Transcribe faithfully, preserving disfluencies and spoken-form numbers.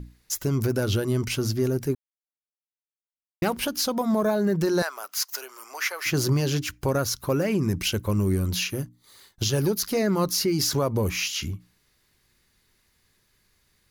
z tym wydarzeniem przez wiele tygodni. Miał przed sobą moralny dylemat, z którym musiał się zmierzyć po raz kolejny, przekonując się, że ludzkie emocje i słabości